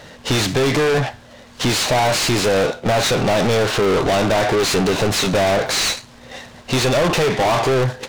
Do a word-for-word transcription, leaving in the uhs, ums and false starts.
He's bigger, he's fast, he's a matchup nightmare for linebackers and defensive backs. He's an okay blocker,